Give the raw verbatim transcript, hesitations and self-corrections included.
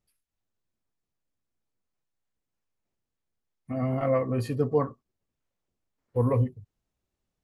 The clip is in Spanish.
Ah, lo, lo hiciste por, por lógica.